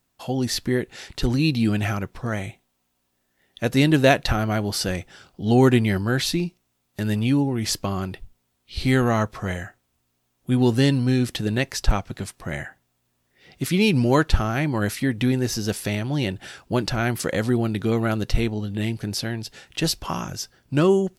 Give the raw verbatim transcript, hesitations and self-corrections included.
Holy Spirit to lead you in how to pray. At the end of that time, I will say, Lord, in your mercy, and then you will respond, hear our prayer. We will then move to the next topic of prayer. If you need more time, or if you're doing this as a family and want time for everyone to go around the table to name concerns, just pause. No